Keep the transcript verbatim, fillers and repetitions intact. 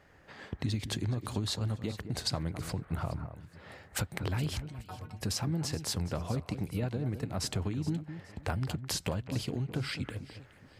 die sich zu immer größeren Objekten zusammengefunden haben. Vergleicht die Zusammensetzung der heutigen Erde mit den Asteroiden, dann gibt es deutliche Unterschiede.